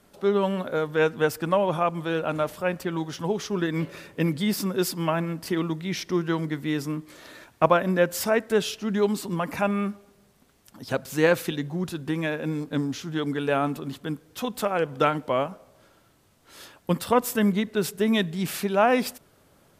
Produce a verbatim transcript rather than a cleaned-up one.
Bildung, äh, wer es genau haben will, an der Freien Theologischen Hochschule in, in Gießen ist mein Theologiestudium gewesen. Aber in der Zeit des Studiums, und man kann, ich habe sehr viele gute Dinge in, im Studium gelernt und ich bin total dankbar. Und trotzdem gibt es Dinge, die vielleicht